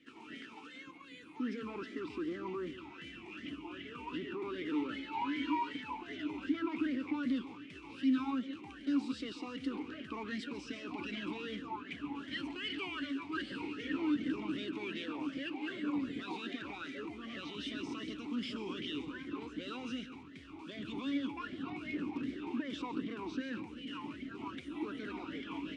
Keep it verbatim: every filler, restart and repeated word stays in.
Usano lo stesso che hombre di puro de grua. Lembra que recorde final antes do C oito, programa especial para quem não veio. Eu tô doido. Eu não veio por Deus. Mas olha que acorda. A gente faz site até com chuva aqui. Beleza? Vem que vem. Bem solto pra você. Vou até daqui a pouco.